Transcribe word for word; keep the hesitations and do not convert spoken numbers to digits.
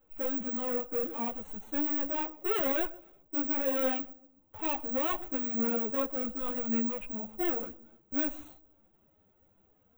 things to know what the artist is singing about, or is it a pop rock thing where the vocal is not going to be much more forward? This